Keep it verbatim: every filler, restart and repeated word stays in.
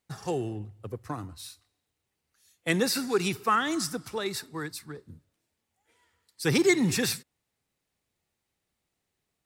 hold of a promise. And this is what he finds the place where it's written. So he didn't just